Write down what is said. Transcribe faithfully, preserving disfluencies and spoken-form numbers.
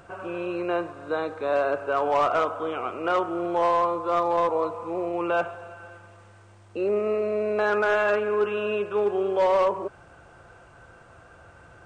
وَآتِينَا الزَّكَاةَ وَأَطِعْنَا اللَّهَ وَرَسُولَهُ إِنَّمَا يُرِيدُ اللَّهُ